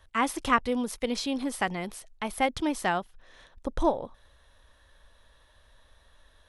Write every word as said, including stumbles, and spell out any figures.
As the captain was finishing his sentence, I said to myself, "The pole."